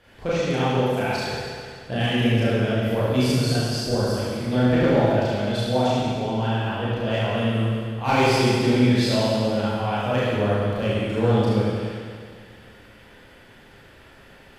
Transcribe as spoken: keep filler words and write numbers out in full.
pushing the envelope faster than anything that's ever done before, at least in the sense of sports. Like, you can learn pickleball faster by just watching people online, how they play, how they move. Obviously, doing it yourself, no matter how athletic you are, you play, you draw into it.